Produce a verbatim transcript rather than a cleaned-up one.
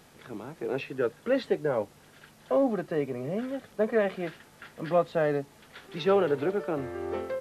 gemaakt. En als je dat plastic nou over de tekening heen legt, dan krijg je een bladzijde die zo naar de drukker kan.